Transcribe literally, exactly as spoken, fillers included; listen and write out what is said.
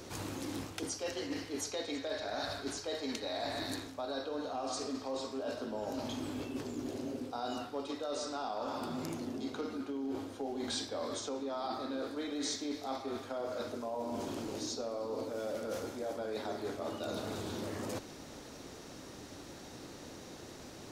It's getting, it's getting better, it's getting there, but I don't ask the impossible at the moment. And what he does now, he couldn't do four weeks ago. So we are in a really steep uphill curve at the moment, so uh, we are very happy about that.